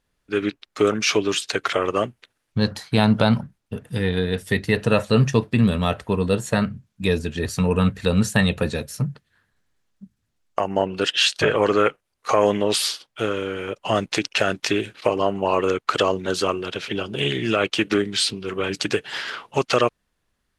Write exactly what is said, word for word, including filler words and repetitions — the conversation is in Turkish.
de bir görmüş oluruz tekrardan. Evet yani ben e, Fethiye taraflarını çok bilmiyorum. Artık oraları sen gezdireceksin. Oranın planını sen yapacaksın. Tamamdır. İşte orada Kaunos e, antik kenti falan vardı. Kral mezarları falan. E, İlla ki duymuşsundur belki de. O taraf